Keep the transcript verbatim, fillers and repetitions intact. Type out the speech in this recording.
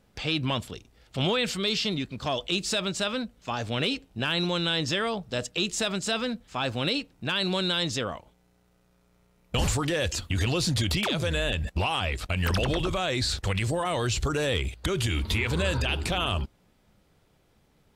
paid monthly. For more information, you can call eight seven seven, five one eight, nine one nine zero. That's eight seven seven, five one eight, nine one nine zero. Don't forget, you can listen to T F N N live on your mobile device twenty-four hours per day. Go to T F N N dot com.